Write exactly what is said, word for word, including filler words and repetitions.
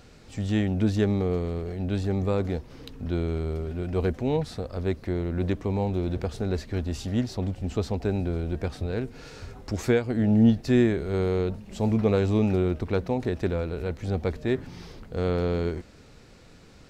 Étudier une deuxième, une deuxième vague de, de, de réponses avec le déploiement de, de personnel de la sécurité civile, sans doute une soixantaine de, de personnels, pour faire une unité, euh, sans doute dans la zone Toclatan, qui a été la, la, la plus impactée. Euh,